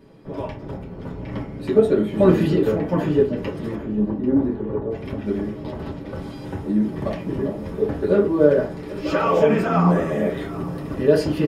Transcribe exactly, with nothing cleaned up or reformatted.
C'est quoi ça le fusil? Prends le fusil, prends le fusil à pompe. Il est où le détonateur? Je l'avais vu. Il est où? Ah, je l'ai vu. Voilà. Charge les armes. Et là, ce qu'il fait.